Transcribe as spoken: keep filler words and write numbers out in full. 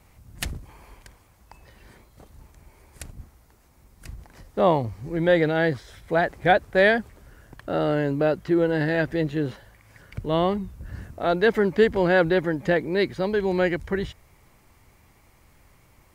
So we make a nice flat cut there, uh, and about two and a half inches long. Uh, different people have different techniques. Some people make a pretty